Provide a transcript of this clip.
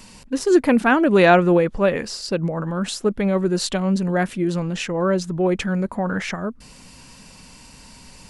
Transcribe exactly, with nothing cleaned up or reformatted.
"This is a confoundedly out-of-the-way place," said Mortimer, slipping over the stones and refuse on the shore as the boy turned the corner sharp.